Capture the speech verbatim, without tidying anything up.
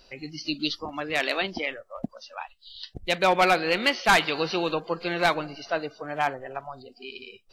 che distribuiscono materiale Vangelo, cose varie. Vi abbiamo parlato del messaggio, così ho avuto opportunità quando c'è stato il funerale della moglie di